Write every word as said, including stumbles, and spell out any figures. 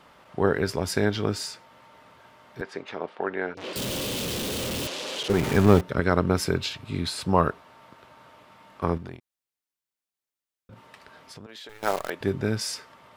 Where is Los Angeles? It's in California. And look, I got a message. You smart on the. So let me show you how I did this.